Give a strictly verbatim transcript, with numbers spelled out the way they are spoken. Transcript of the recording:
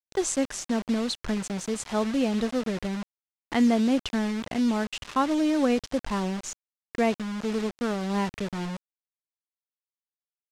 The six snub-nosed princesses held the end of a ribbon, and then they turned and marched haughtily away to the palace, dragging the little girl after them.